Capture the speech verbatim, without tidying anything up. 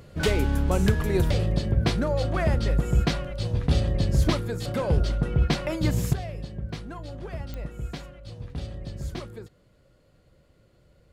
Day, my nucleus, no awareness. Swift as gold. And you say, no awareness. Swift as